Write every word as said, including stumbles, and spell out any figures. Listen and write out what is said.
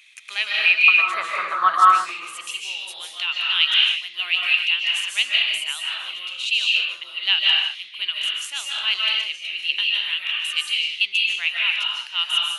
Glowing on the trip from the monastery to the city walls one dark night, when Lori came down to surrender herself in order to shield the woman he loved, and Quinox himself piloted him through the underground passage into the very heart of the castle.